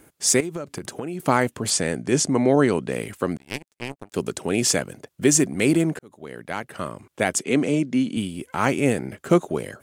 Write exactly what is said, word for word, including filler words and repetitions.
Save up to twenty-five percent this Memorial Day from the eighteenth until the twenty-seventh. Visit made in cookware dot com. That's M A D E I N cookware